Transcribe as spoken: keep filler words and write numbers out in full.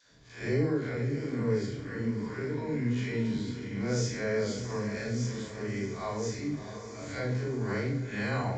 Today we're continuing to bring critical new changes to the U S C I S Form N six forty-eight policy effective right now.